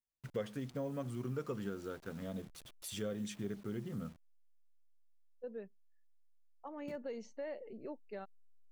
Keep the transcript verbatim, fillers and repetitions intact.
İlk başta ikna olmak zorunda kalacağız zaten. Yani t- ticari ilişkiler hep böyle değil mi? Tabii. Ama ya da işte yok ya.